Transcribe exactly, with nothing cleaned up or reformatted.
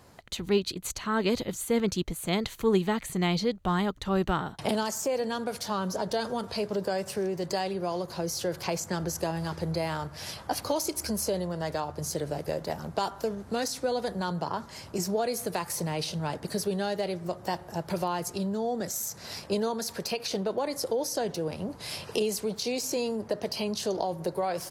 to reach its target of seventy percent fully vaccinated by October. And I said a number of times, I don't want people to go through the daily roller coaster of case numbers going up and down. Of course it's concerning when they go up instead of they go down, but the most relevant number is what is the vaccination rate, because we know that it, that uh, provides enormous, enormous protection, but what it's also doing is reducing the potential of the growth.